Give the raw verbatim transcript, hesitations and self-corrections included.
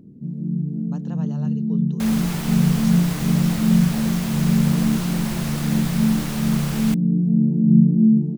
Va treballar a l'agricultura.